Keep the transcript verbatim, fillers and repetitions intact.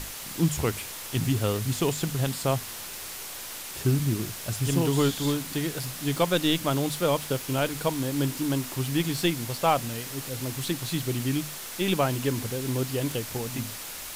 udtryk, end vi havde. Vi så simpelthen så kedelige ud. Altså, vi Jamen, så... du, du, det, altså, det kan godt være, at det ikke var nogen svær opskrift, United kom med, men de, man kunne virkelig se den fra starten af. Ikke? Altså, man kunne se præcis, hvad de ville hele vejen igennem på den måde, de angreb på. Og de,